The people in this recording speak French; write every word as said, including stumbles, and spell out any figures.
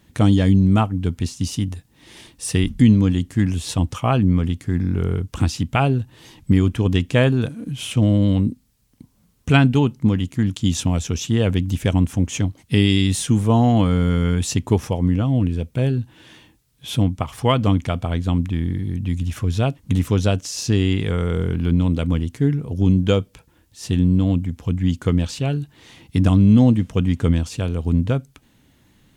quand il y a une marque de pesticides. C'est une molécule centrale, une molécule euh, principale, mais autour desquelles sont plein d'autres molécules qui y sont associées avec différentes fonctions. Et souvent, euh, ces coformulants, on les appelle, sont parfois, dans le cas par exemple du, du glyphosate. Glyphosate, c'est euh, le nom de la molécule. Roundup, c'est le nom du produit commercial. Et dans le nom du produit commercial Roundup,